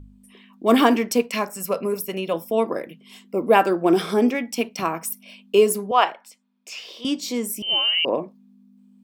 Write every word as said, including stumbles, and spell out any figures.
one hundred TikToks is what moves the needle forward, but rather one hundred TikToks is what teaches you